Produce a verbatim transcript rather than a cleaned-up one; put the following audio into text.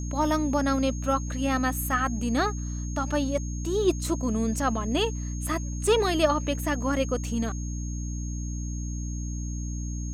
पलङ बनाउने प्रक्रियामा साथ दिन तपाईँ यति इच्छुक हुनुहुन्छ भन्ने साँच्चै मैले अपेक्षा गरेको थिइनँ।